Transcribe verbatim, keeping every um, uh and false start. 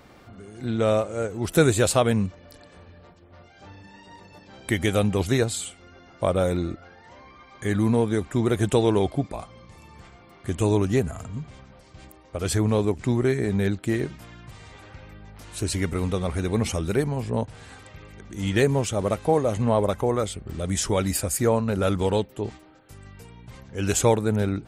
la, eh, ustedes ya saben que quedan dos días para el, el uno de octubre, que todo lo ocupa, que todo lo llena, ¿no? Para ese uno de octubre en el que se sigue preguntando a la gente, bueno, ¿saldremos, no? ¿Iremos? ¿Habrá colas? ¿No habrá colas? La visualización, el alboroto, el desorden, el,